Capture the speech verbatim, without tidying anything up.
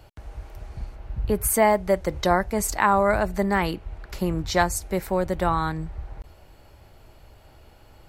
It said that the darkest hour of the night came just before the dawn.